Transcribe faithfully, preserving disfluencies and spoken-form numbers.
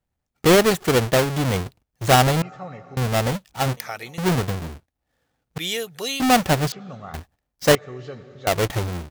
बे रेस्टुरेन्टाव दिनै जानायनि थावनायखौ नुनानै आं थारैनो गोमोदोंमोन। बेयो बै मानथाखोसिम नङा जायखौ जों जाबाय थायोमोन।